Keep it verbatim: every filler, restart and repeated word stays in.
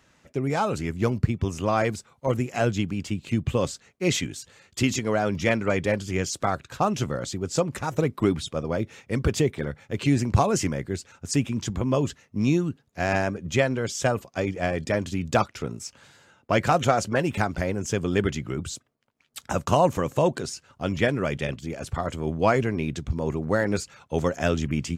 the reality of young people's lives or the L G B T Q plus issues. Teaching around gender identity has sparked controversy, with some Catholic groups, by the way, in particular, accusing policymakers of seeking to promote new um, gender self-identity doctrines. By contrast, many campaign and civil liberty groups have called for a focus on gender identity as part of a wider need to promote awareness over L G B T